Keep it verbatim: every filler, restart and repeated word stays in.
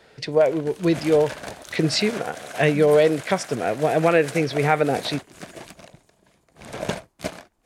To work with, with your consumer, uh, your end customer. One of the things we haven't actually